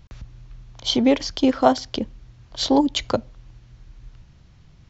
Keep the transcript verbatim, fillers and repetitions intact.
сибирские хаски случка